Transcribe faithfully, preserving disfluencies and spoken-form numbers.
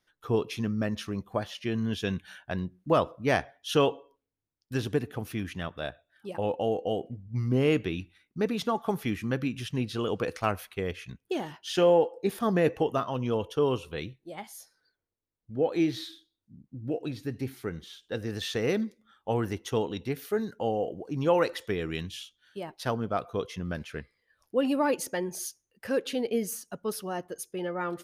coaching and mentoring questions, and and well, yeah. So there's a bit of confusion out there, yeah. or, or or maybe maybe it's not confusion. Maybe it just needs a little bit of clarification. Yeah. So if I may put that on your toes, V. Yes. What is what is the difference? Are they the same, or are they totally different? Or in your experience, yeah. tell me about coaching and mentoring. Well, you're right, Spence. Coaching is a buzzword that's been around